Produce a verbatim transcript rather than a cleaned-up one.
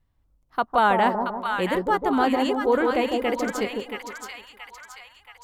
அப்பாடா, எதிர்பார்த்த மாதிரியே பொருள் கைக்கு கிடைச்சிடுச்சு.